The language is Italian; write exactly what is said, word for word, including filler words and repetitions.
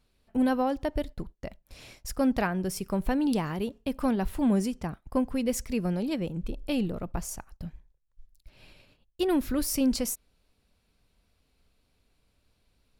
una volta per tutte, scontrandosi con familiari e con la fumosità con cui descrivono gli eventi e il loro passato. In un flusso incessante